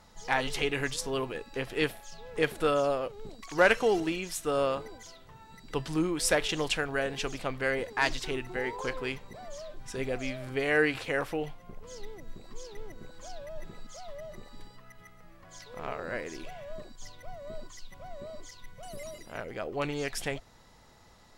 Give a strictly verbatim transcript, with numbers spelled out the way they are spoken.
agitated her just a little bit. If if if the reticle leaves the the blue section, will turn red and she'll become very agitated very quickly. So you gotta be very careful. Alrighty. Alright, we got one E X tank.